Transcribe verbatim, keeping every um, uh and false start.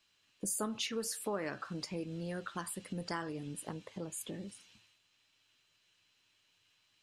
The sumptuous foyer contained neoclassic medallions and pilasters.